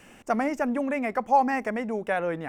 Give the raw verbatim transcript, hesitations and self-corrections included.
จะไม่ให้ฉันยุ่งได้ไงก็พ่อแม่แกไม่ดูแกเลยเนี่ย